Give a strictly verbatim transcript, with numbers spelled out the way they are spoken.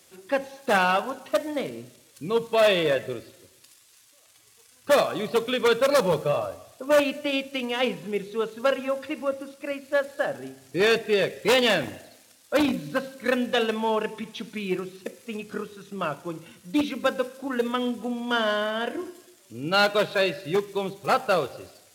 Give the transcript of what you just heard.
Ketawut ne. Nupai ya terus. Ka, Yusuf Klibo terlalu kai. Vai teting aizmirsos varjo Klibotus kreisa sari. Tiek, tienam. Ai zaskrandal more pichupirus septingi crucis makon. Dijubado kul mangumaru. Nako sais jukums platausis.